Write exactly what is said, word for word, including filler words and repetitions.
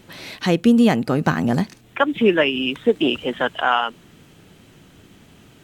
係邊啲人舉辦嘅呢？今次嚟悉尼其實誒。Uh